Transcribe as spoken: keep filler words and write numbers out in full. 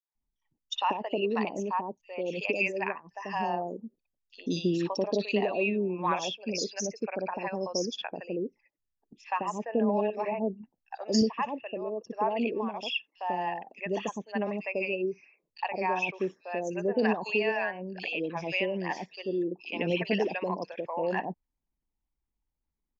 مش مش عارفة عارفة ليه، ليه مع مع إن إن ساعات ساعات في في أجازة أجازة قعدتها قعدتها ييجي فترة فترة طويلة طويلة أوي أوي وما وما أعرفش ما أعرفش ما لقيتش لقيتش نفسي نفسي اتفرّجت اتفرّجت على على حاجة حاجة خالص، مش خالص، عارفة مش عارفة ليه. ليه. فحاسة فحاسة إن إن هو هو الواحد الواحد مش مش عارفة عارفة اللي اللي هو هو كنت كنت باعمل باعمل إيه إيه ما ما أعرفش، أعرفش، فبجد فبجد حاسة حاسة إن إن أنا أنا محتاجة محتاجة إيه، إيه، أرجع أرجع أشوف أشوف بالذات بالذات إن إن أخويا أخويا عند يعني يعني حرفيًا حرفيًا مقفّل، قفّل يعني يعني بيحب بيحب الأفلام الأفلام أكتر، أكتر، فهو فهو مقفّل